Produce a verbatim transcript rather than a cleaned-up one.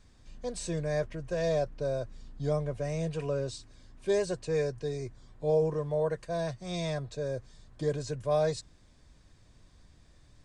And soon after that, the young evangelist visited the older Mordecai Ham to get his advice.